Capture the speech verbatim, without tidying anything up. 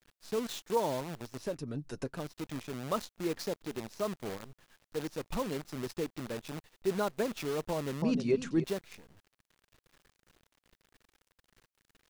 So strong was the sentiment that the Constitution must be accepted in some form that its opponents in the State Convention did not venture upon immediate rejection.